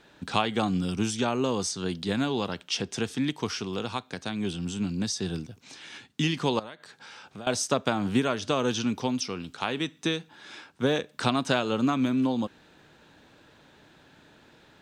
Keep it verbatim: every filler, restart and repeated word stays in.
Kayganlığı, rüzgarlı havası ve genel olarak çetrefilli koşulları hakikaten gözümüzün önüne serildi. İlk olarak Verstappen virajda aracının kontrolünü kaybetti ve kanat ayarlarından memnun olmadı.